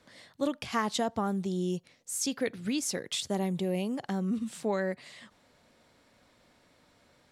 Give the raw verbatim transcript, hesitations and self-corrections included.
little catch up on the secret research that I'm doing um, for